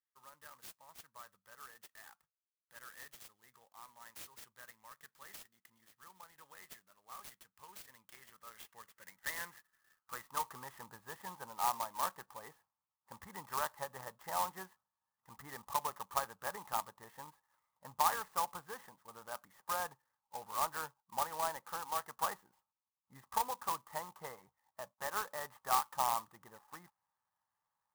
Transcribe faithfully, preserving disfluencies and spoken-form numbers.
The Rundown is sponsored by the BettorEdge app. BettorEdge is a legal online social betting marketplace that you can use real money to wager that allows you to post and engage with other sports betting fans, place no commission positions in an online marketplace, compete in direct head-to-head challenges, compete in public or private betting competitions, and buy or sell positions, whether that be spread, over-under, money line at current market prices. Use promo code ten K at better edge dot com to get a free